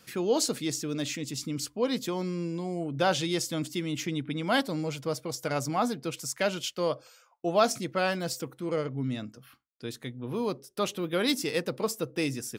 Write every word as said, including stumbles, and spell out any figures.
Философ, если вы начнете с ним спорить, он, ну, даже если он в теме ничего не понимает, он может вас просто размазать, потому что скажет, что у вас неправильная структура аргументов. То есть, как бы вы вот, то, что вы говорите, это просто тезисы.